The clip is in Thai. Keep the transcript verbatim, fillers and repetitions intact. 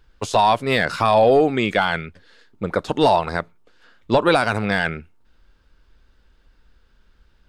Microsoft เนี่ยเขามีการเหมือนกับทดลองนะครับลดเวลาการทำงาน